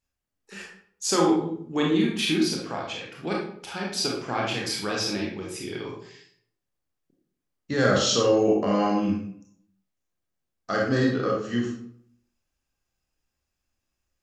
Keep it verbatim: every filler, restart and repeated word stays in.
So, when you choose a project, what types of projects resonate with you? Yeah, so um, I've made a few